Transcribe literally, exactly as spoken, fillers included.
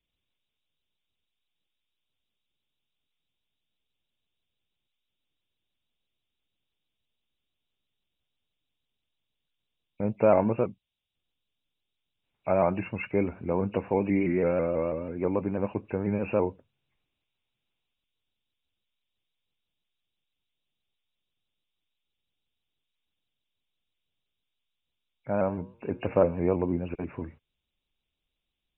انت عامة انا ما عنديش مشكلة لو انت فاضي، آه، يلا بينا ناخد تمرينة سوا. انا اتفقنا، يلا بينا زي الفل.